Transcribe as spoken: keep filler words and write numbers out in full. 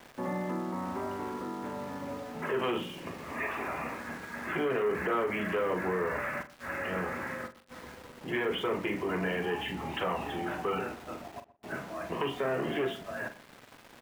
It was, you know, a dog-eat-dog world. You know, you have some people in there that you can talk to, but most times you just